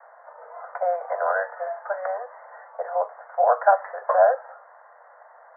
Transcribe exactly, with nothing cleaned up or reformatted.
Okay, in order to put it in, it holds four cups, it says.